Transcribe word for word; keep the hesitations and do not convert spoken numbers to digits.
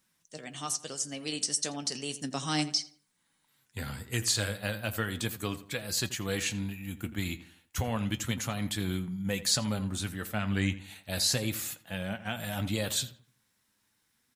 that are in hospitals and they really just don't want to leave them behind. Yeah, it's a, a very difficult uh, situation. You could be torn between trying to make some members of your family uh, safe uh, and yet